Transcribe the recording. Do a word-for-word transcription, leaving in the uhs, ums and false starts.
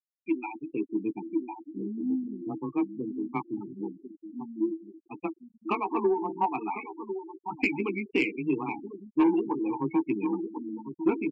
phiên bản có thể từ bên cạnh phiên bản và tôi cóเป็นคุณภาพคุณภาพก็เราก็รู้ว่าเขาชอบอะไรสิ่งที่มันพิเศษก็คือว่าเรารู้หมดเลยว่าเขาชอบกินอะไรแล้วสิ่ง